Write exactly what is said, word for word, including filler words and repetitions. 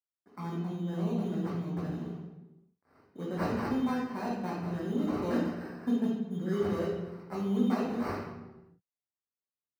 안녕히 여러분들. 이것은 한발 잘 맞는 걸, 물을, 안 맞는